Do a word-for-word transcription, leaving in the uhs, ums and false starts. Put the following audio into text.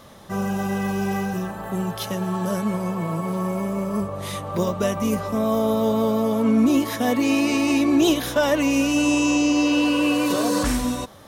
اون که منو با بدی ها میخری میخری